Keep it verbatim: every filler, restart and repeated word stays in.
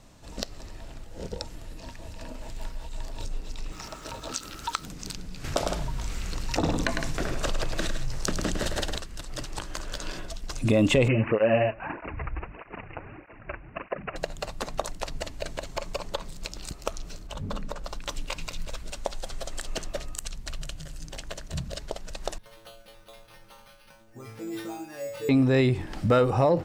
Again, checking for air. We're finished laminating the boat hull.